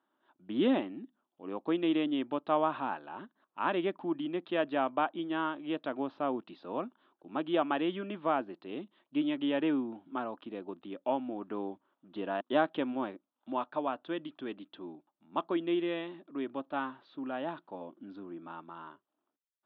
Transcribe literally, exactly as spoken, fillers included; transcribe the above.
Bien, ũrĩa ũkoinĩire nyĩmbo ta Wahala, arĩ gĩkundi-inĩ kĩa njamba inya gĩetagwo Sauti Sol, kumagia marĩ yunivasĩtĩ nginyagia rĩu marokire gũthiĩ o mũndũ njĩra yake mwe mwaka wa twenty twenty-two, makoinĩire rwĩmbo ta Sura Yako Nzuri Mama.